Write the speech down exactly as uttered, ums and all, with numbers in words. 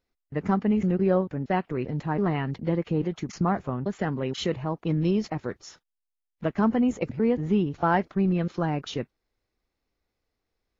The company's newly opened factory in Thailand dedicated to smartphone assembly should help in these efforts. The company's Xperia Z five Premium flagship